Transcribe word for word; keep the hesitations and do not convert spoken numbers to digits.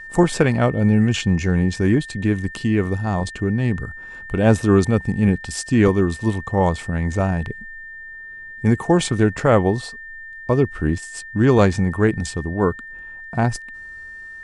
Before setting out on their mission journeys, they used to give the key of the house to a neighbor, but as there was nothing in it to steal, there was little cause for anxiety. In the course of their travels, other priests, realizing the greatness of the work, asked